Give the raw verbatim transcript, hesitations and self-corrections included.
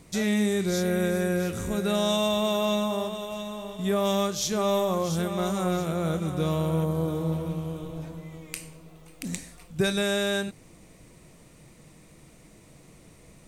شیر خدا یا شاه مردان دل